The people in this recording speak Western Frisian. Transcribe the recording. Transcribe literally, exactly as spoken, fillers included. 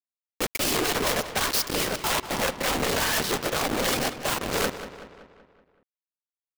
Past hjir in alkoholpromillage deromlinge twachtich?